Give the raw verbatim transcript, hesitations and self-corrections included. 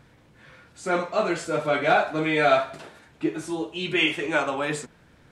some other stuff I got. Let me uh, get this little eBay thing out of the way.